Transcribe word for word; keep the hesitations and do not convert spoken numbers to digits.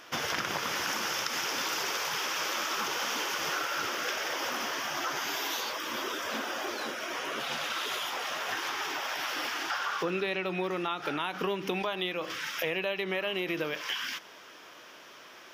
ಒಂದು ಎರಡು ಮೂರು ನಾಲ್ಕು ನಾಲ್ಕು ರೂಮ್ ತುಂಬ ನೀರು, ಎರಡು ಅಡಿ ಮೇರೆ ನೀರಿದ್ದಾವೆ.